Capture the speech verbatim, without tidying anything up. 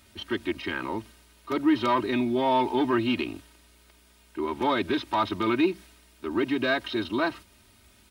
restricted channel could result in wall overheating. To avoid this possibility, the Rigidex is left